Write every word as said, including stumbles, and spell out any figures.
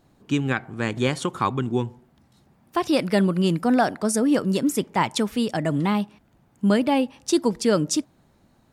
kim ngạch và giá xuất khẩu bình quân. Phát hiện gần một nghìn con lợn có dấu hiệu nhiễm dịch tả châu Phi ở Đồng Nai. Mới đây, Chi cục trưởng Chi